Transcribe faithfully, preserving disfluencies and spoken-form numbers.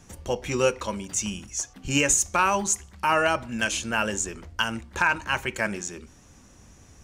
popular committees. He espoused Arab nationalism and Pan-Africanism.